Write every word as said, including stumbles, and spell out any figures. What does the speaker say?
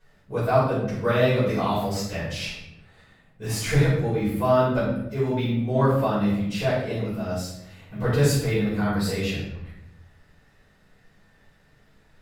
without the drag of the awful stench. This trip will be fun, but it will be more fun if you check in with us and participate in the conversation.